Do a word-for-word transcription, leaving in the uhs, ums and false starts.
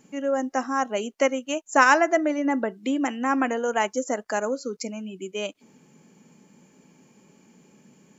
ಇರುವಂತಹ ರೈತರಿಗೆ ಸಾಲದ ಮೇಲಿನ ಬಡ್ಡಿ ಮನ್ನಾ ಮಾಡಲು ರಾಜ್ಯ ಸರ್ಕಾರವು ಸೂಚನೆ ನೀಡಿದೆ.